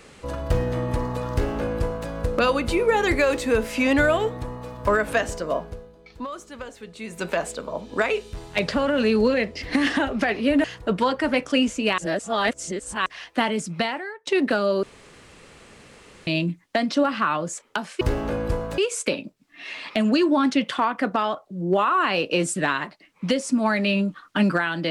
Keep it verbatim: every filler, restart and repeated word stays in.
Well, would you rather go to a funeral or a festival? Most of us would choose the festival, right? I totally would. But you know, the book of Ecclesiastes says that it's better to go than to a house of feasting. And we want to talk about why is that this morning on Grounded.